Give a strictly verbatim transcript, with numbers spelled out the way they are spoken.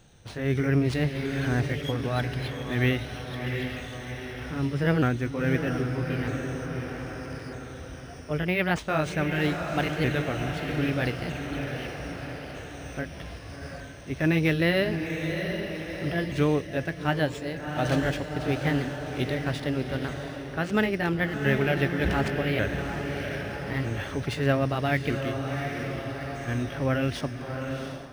So এগুলোর নিচে effect করবো আর কি, মেবি বুঝলাম না যে করে ভিতরে ঢুকবো কিনা। অল্টারনেটিভ রাস্তা আছে, আমরা এই বাড়িতে যেতে পারবো না, শিলিগুড়ির বাড়িতে, বাট এখানে গেলে আমরা জো একটা কাজ আছে, কাজ আমরা সব কিছু এখানে এইটার কাজটাই নইতো না। কাজ মানে কিন্তু আমরা রেগুলার যেগুলো কাজ করি আর অ্যান্ড অফিসে যাওয়া, বাবার ডিউটি অ্যান্ড ওভারঅল সব